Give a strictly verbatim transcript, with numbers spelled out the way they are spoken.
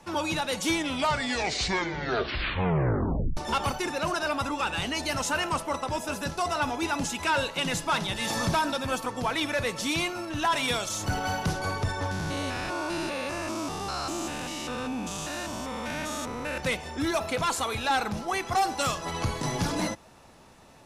Movida de Jean Larios. A partir de la una de la madrugada, en ella nos haremos portavoces de toda la movida musical en España, disfrutando de nuestro Cuba Libre de Jean Larios. Lo que vas a bailar muy pronto.